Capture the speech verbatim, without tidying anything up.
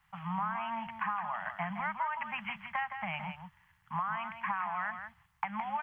mind power. And we're going to be discussing mind power and more